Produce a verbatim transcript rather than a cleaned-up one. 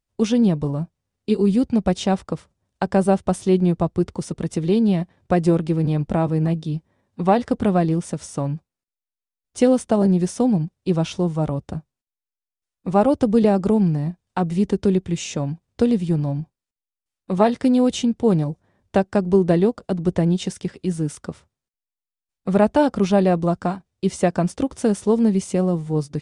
уже не было, и, уютно почавкав, оказав последнюю попытку сопротивления подергиванием правой ноги, Валька провалился в сон. Тело стало невесомым и вошло в ворота. Ворота были огромные, обвиты то ли плющом, то ли вьюном. Валька не очень понял, так как был далек от ботанических изысков. Врата окружали облака, и вся конструкция словно висела в воздухе.